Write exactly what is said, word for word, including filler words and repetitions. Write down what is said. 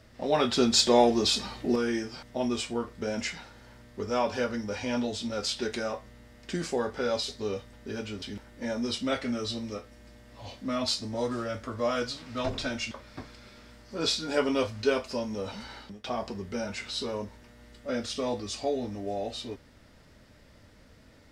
I wanted to install this lathe on this workbench without having the handles and that stick out too far past the, the edges. And this mechanism that mounts the motor and provides belt tension, this didn't have enough depth on the, the top of the bench, so I installed this hole in the wall. So